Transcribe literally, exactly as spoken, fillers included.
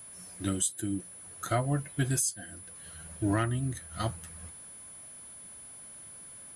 Those two, covered with the sand, running up